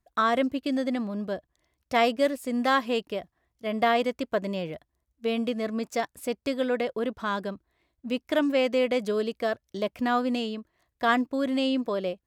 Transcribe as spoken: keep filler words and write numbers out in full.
ആരംഭിക്കുന്നതിന് മുൻപ്, ടൈഗർ സിന്ദ ഹേയ്ക്ക് (രണ്ടായിരത്തിപതിനേഴ്) വേണ്ടി നിർമ്മിച്ച സെറ്റുകളുടെ ഒരു ഭാഗം വിക്രം വേദയുടെ ജോലിക്കാർ ലഖ്നൗവിനെയും കാൺപൂരിനെയും പോലെ